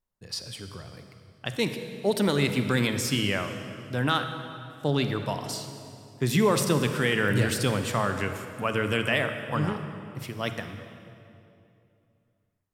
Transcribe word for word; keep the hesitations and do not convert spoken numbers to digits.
this as you're growing? I think ultimately if you bring in a C E O, they're not fully your boss because you are still the creator and yeah. you're still in charge of whether they're there or mm-hmm. not, if you like them.